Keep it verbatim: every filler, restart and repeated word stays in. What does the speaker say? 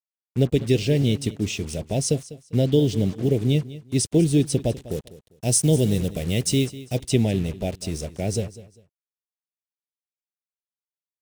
На поддержание текущих запасов на должном уровне используется подход, основанный на понятии оптимальной партии заказа.